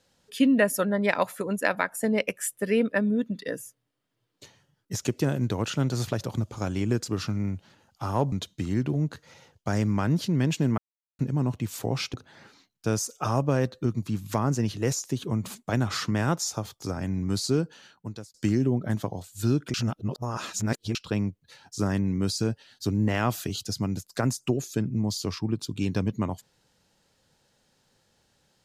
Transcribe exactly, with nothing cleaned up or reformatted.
Kinder, sondern ja auch für uns Erwachsene extrem ermüdend ist. Es gibt ja in Deutschland, das ist vielleicht auch eine Parallele zwischen Arbeit und Bildung, bei manchen Menschen in manchen immer noch die Vorstellung, dass Arbeit irgendwie wahnsinnig lästig und beinahe schmerzhaft sein müsse und dass Bildung einfach auch wirklich anstrengend sein müsse, so nervig, dass man das ganz doof finden muss, zur Schule zu gehen, damit man auch